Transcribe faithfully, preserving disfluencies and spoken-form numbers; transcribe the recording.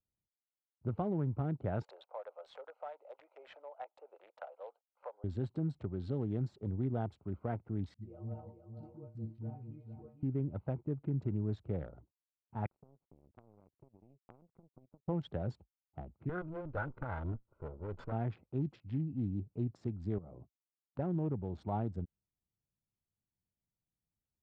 The following podcast is part of a certified educational activity titled From Resistance to Resilience in Relapsed Refractory C L L, Achieving Effective Continuous Care. Access the entire activity and complete the post-test at peerview.com forward slash HGE eight sixty. Downloadable slides and